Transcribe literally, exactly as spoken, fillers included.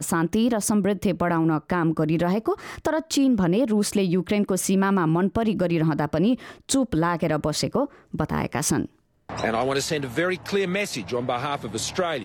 शान्ति र समृद्धि बढाउन काम गरिरहेको, तर चीन भने रुसले युक्रेनको सीमामा मनपरी गरिरहँदा पनि चुप लागेर बसेको बताएका छन्। And I want to send a very clear message on behalf of Australia.